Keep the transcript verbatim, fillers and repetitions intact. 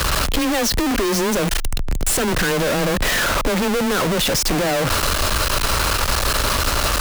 he has good reasons of some kind or other, or he would not wish us to go.